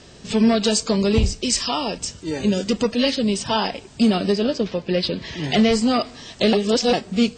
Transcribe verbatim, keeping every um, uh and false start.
from not just Congolese, is hard. Yes. You know, the population is high. You know, there's a lot of population, yeah. and there's not a lot of big